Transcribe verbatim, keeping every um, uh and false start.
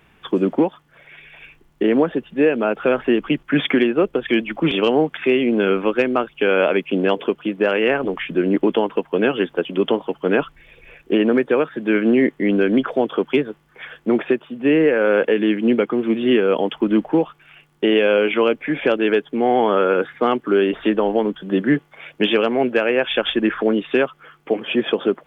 trop de cours. Et moi, cette idée, elle m'a traversé les prix plus que les autres parce que du coup, j'ai vraiment créé une vraie marque avec une entreprise derrière. Donc, je suis devenu auto-entrepreneur, j'ai le statut d'auto-entrepreneur. Et No Meteor, c'est devenu une micro-entreprise. Donc, cette idée, euh, elle est venue, bah, comme je vous dis, euh, entre deux cours. Et euh, j'aurais pu faire des vêtements euh, simples et essayer d'en vendre au tout début. Mais j'ai vraiment derrière cherché des fournisseurs pour me suivre sur ce